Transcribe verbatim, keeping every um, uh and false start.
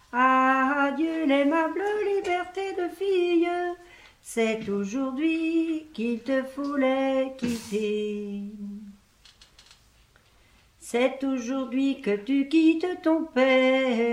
Adieu l'aimable liberté de fille, c'est aujourd'hui qu'il te faut les quitter. C'est aujourd'hui que tu quittes ton père.